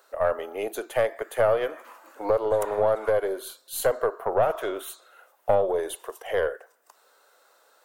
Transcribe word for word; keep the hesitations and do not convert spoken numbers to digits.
The Army needs a tank battalion, let alone one that is semper paratus, always prepared.